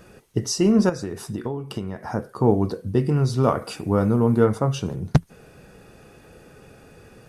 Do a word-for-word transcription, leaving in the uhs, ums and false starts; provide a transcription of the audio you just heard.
It seems as if the old king had called beginner's luck were no longer functioning.